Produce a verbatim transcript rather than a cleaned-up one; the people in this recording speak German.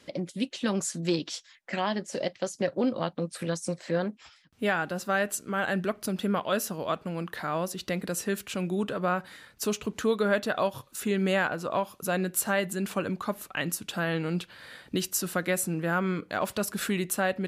Entwicklungsweg gerade zu etwas mehr Unordnung zu lassen führen. Ja, das war jetzt mal ein Blog zum Thema äußere Ordnung und Chaos. Ich denke, das hilft schon gut, aber zur Struktur gehört ja auch viel mehr, also auch seine Zeit sinnvoll im Kopf einzuteilen und nichts zu vergessen. Wir haben oft das Gefühl, die Zeit mit